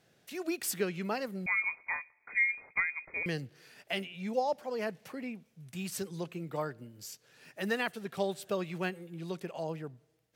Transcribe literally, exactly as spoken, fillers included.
A few weeks ago, you might have and, and you all probably had pretty decent looking gardens. And then after the cold spell, you went and you looked at all your